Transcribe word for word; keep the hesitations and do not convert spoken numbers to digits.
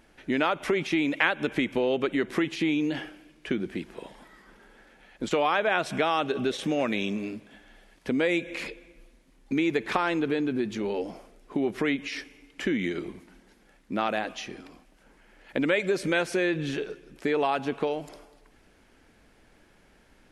You're not preaching at the people, but you're preaching to the people. And so I've asked God this morning to make me the kind of individual who will preach to you, not at you. And to make this message theological,